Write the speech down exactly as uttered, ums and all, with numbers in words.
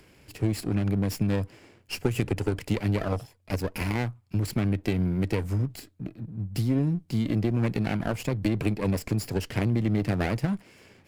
höchst unangemessene Sprüche gedrückt, die einen ja auch, also A, muss man mit dem mit der Wut dealen, die in dem Moment in einem aufsteigt, B, bringt einen das künstlerisch keinen Millimeter weiter.